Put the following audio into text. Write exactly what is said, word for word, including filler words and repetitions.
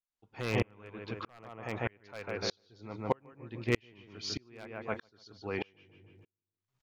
pain related to chronic pancreatitis is an important indication for celiac plexus ablation.